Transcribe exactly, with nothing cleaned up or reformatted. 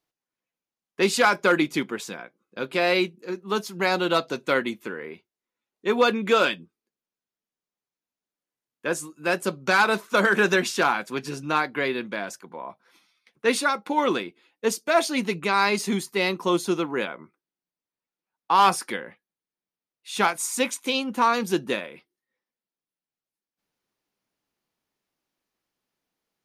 They shot thirty-two percent. Okay, let's round it up to thirty-three. It wasn't good. That's that's about a third of their shots, which is not great in basketball. They shot poorly, especially the guys who stand close to the rim. Oscar shot sixteen times a day.